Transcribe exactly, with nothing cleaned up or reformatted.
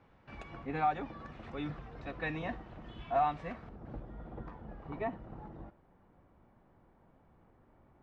इधर आ जाओ, कोई चक्कर नहीं है, आराम से, ठीक है।